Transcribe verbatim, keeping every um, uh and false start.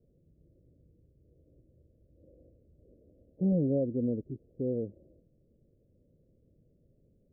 Oh, I'm glad to get another piece of silver.